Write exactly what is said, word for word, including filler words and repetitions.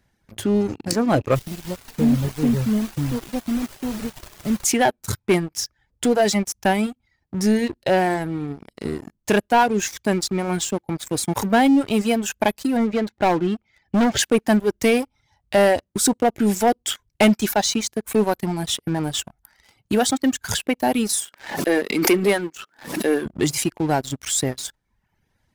Tu, mas ele não é próximo do Bloco de Esquerda. Exatamente sobre a necessidade de repente toda a gente tem de um, tratar os votantes de Mélenchon como se fosse um rebanho, enviando-os para aqui ou enviando para ali, não respeitando até uh, o seu próprio voto antifascista, que foi o voto em Mélenchon. E eu acho que nós temos que respeitar isso, uh, entendendo uh, as dificuldades do processo.